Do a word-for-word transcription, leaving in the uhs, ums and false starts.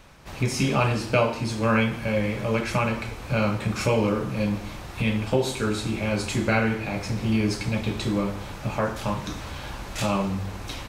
You can see on his belt he's wearing an electronic um, controller, and in holsters he has two battery packs, and he is connected to a, a heart pump. Um,